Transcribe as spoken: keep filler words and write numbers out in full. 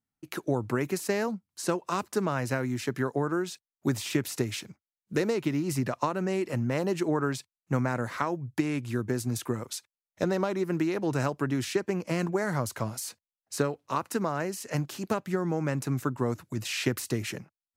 or break a sale, so optimize how you ship your orders with ShipStation. They make it easy to automate and manage orders no matter how big your business grows. And they might even be able to help reduce shipping and warehouse costs. So optimize and keep up your momentum for growth with ShipStation.